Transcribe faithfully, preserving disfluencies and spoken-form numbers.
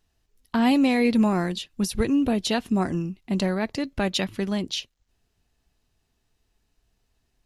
I Married Marge was written by Jeff Martin and directed by Jeffrey Lynch.